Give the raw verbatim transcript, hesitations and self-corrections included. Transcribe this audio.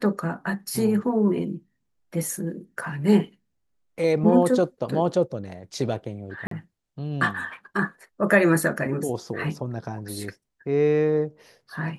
とかあっちうん。方面ですかね。えーもうもうちょっと、ちょっと、もうちょっとね、千葉県よりかな。うあ、ん。あ、わかります、わかります。そうそう、はい。そんな感じです。へえ、そっはい。